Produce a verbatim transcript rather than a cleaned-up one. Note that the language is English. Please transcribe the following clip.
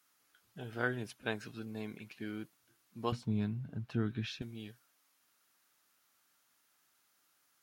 Variant spellings of the name include Bosnian and Turkish Semir.